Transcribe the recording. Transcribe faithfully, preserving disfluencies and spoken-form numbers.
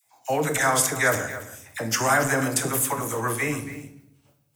hold the cows together, and drive them into the foot of the ravine.